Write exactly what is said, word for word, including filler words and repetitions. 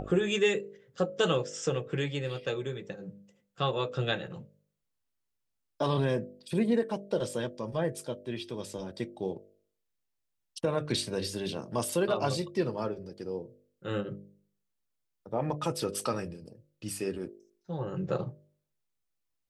古着で、買ったのをその古着でまた売るみたいな、かは考えないの？あのね、古着で買ったらさ、やっぱ前使ってる人がさ、結構汚くしてたりするじゃん。まあ、それあ、が味っていうのもあるんだけど、うん。なんかあんま価値はつかないんだよね。リセール。そうなんだ。